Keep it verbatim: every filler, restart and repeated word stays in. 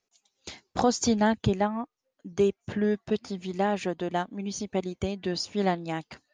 Prostinac est l'un des plus petits villages de la municipalité de Svilajnac.